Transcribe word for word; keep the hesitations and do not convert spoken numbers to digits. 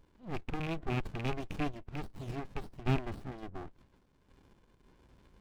est connu pour être un habitué du prestigieux festival Les Sous-Hugo.